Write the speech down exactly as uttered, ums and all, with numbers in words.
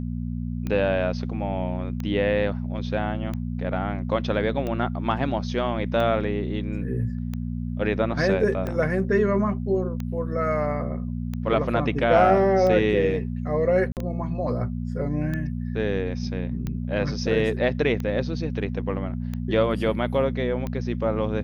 de hace como diez once años, que eran, concha, le había como una más emoción y tal, y, y Sí. ahorita no La sé, gente, está la gente iba más por, por la, por por la la fanaticada, fanaticada, sí, que ahora es como más moda. O sea, no es, sí, sí. no Eso sí, está ese. es triste, eso sí es triste por lo menos. Yo, Sí, yo sí. me acuerdo que íbamos que sí para los